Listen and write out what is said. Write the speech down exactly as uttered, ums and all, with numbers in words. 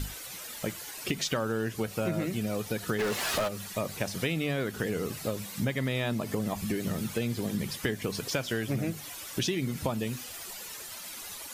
like Kickstarters with uh, mm-hmm. you know, the creator of, of Castlevania, the creator of, of Mega Man, like going off and doing their own things and wanting to make spiritual successors mm-hmm. and then receiving funding.